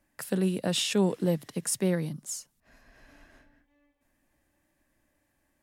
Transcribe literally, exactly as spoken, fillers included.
Thankfully a short-lived experience.